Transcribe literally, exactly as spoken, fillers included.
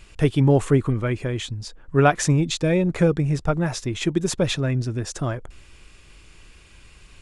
Taking more frequent vacations, relaxing each day and curbing his pugnacity should be the special aims of this type.